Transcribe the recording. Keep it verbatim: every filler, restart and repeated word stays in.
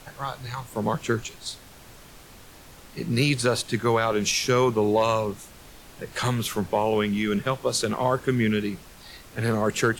right now from our churches. It needs us to go out and show the love that comes from following you, and help us in our community and in our church